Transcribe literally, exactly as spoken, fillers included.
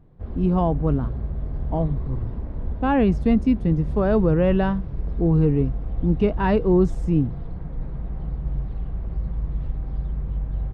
ihe ọbụla ọ hụrụ. Paris twenty twenty-four ewerela ohere nke I O C